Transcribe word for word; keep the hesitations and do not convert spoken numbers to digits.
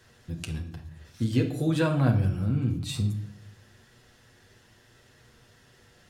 느끼는데 이게 고장나면은 진